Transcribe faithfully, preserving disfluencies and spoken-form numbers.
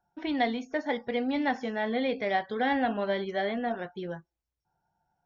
Finalistas al Premio Nacional de Literatura en la modalidad de narrativa.